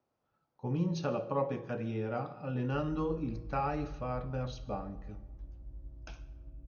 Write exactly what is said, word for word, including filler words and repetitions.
Comincia la propria carriera allenando il Thai Farmers Bank.